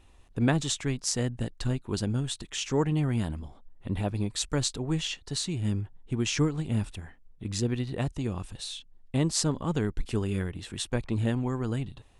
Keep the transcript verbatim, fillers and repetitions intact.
The magistrate said that Tyke was a most extraordinary animal, and having expressed a wish to see him, he was shortly after exhibited at the office, and some other peculiarities respecting him were related.